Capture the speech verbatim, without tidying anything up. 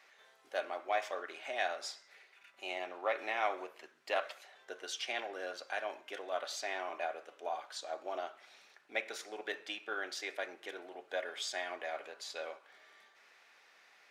that my wife already has, and right now with the depth that this channel is, I don't get a lot of sound out of the block, so I want to make this a little bit deeper and see if I can get a little better sound out of it. So